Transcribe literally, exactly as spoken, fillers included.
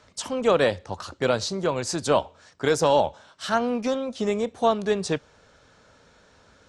청결에 더 각별한 신경을 쓰죠. 그래서 항균 기능이 포함된 제품